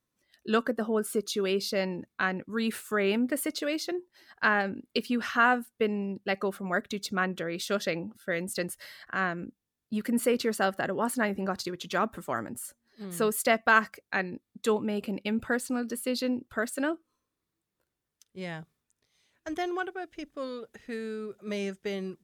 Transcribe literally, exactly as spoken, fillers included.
look at the whole situation and reframe the situation. Um, if you have been let go from work due to mandatory shutting, for instance, um, you can say to yourself that it wasn't anything got to do with your job performance. Mm. So step back and don't make an impersonal decision personal. Yeah. And then what about people who may have been